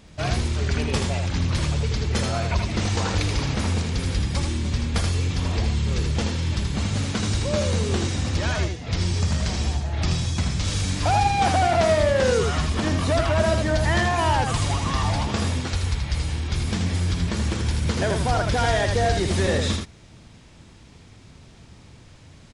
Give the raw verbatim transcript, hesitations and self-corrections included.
Never fought a kayak, have you, fish?